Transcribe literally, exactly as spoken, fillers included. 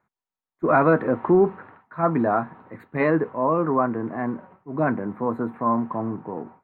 To avert a coup, Kabila expelled all Rwandan and Ugandan forces from Congo.